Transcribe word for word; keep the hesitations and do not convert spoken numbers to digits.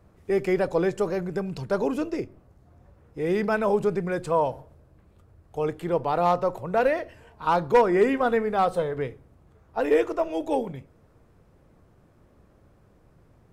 ए कईटा कलेज टका थट्टा करुँच यही माने होउछंती मिले छ कलकीर बार हाथ खंडारे आग यही माने विनाश हेबे। अरे एक कथा मु कहूनी